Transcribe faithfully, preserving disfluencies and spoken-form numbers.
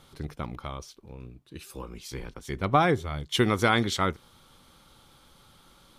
den Knappencast und ich freue mich sehr, dass ihr dabei seid. Schön, dass ihr eingeschaltet habt.